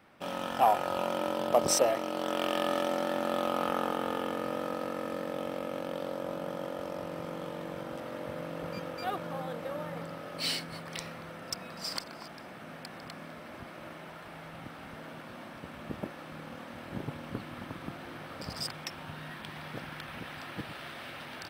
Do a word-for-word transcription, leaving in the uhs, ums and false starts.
Oh, about to say. No, Colin, go away.